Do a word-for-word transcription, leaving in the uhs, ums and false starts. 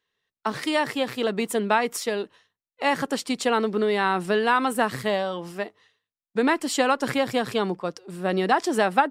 הכי הכי הכי לביטס אנד בייטס של איך התשתית שלנו בנויה, ולמה זה אחר, ובאמת השאלות הכי הכי הכי עמוקות. ואני יודעת שזה עבד